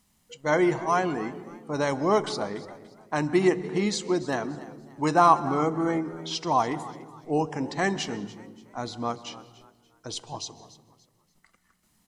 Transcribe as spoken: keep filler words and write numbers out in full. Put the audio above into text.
very highly for their work's sake, and be at peace with them, without murmuring, strife, or contention, as much as possible.